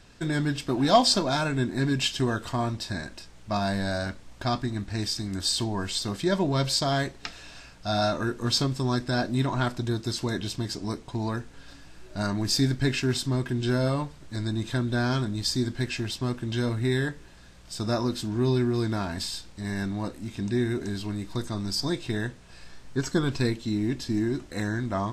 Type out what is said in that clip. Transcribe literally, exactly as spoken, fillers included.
an image, but we also added an image to our content by uh, copying and pasting the source. So if you have a website uh, or, or something like that, and you don't have to do it this way, it just makes it look cooler. Um, we see the picture of Smokin' Joe, and then you come down and you see the picture of Smokin' Joe here. So that looks really, really nice. And what you can do is when you click on this link here, it's going to take you to Aaron Donk